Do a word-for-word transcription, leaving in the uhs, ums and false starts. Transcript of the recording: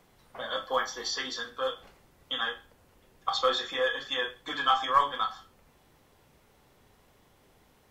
at points this season. But you know, I suppose if you're if you're good enough, you're old enough.